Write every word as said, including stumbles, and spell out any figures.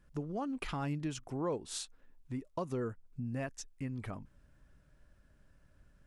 The one kind is gross, the other net income.